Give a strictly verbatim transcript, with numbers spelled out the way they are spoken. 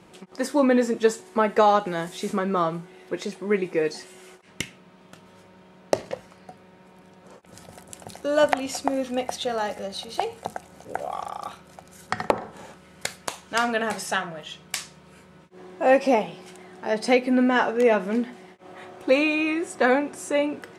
This woman isn't just my gardener, she's my mum, which is really good. Lovely smooth mixture like this, you see? Wow. Now I'm going to have a sandwich. Okay, I have taken them out of the oven. Please don't sink.